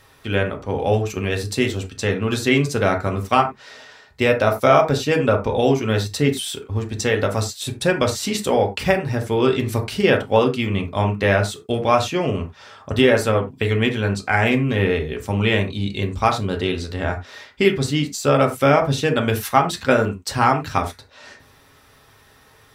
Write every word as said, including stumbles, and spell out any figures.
Jylland og på Aarhus Universitetshospital. Nu det seneste, der er kommet frem, det er, at der er fyrre patienter på Aarhus Universitetshospital, der fra september sidste år kan have fået en forkert rådgivning om deres operation. Og det er altså Region Midtjyllands egen øh, formulering i en pressemeddelelse, det her. Helt præcist, så er der fyrre patienter med fremskreden tarmkræft,